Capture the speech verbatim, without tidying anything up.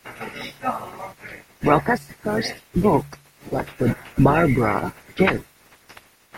Broca's first book, What Would Barbara Do?